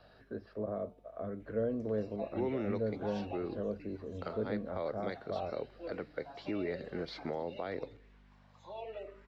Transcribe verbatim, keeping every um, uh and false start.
The slab are ground level and woman looking through a high-powered microscope at a bacteria in a small vial.